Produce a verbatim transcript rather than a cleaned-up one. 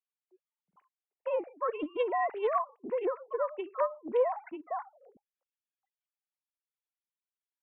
Es originario de los trópicos de África.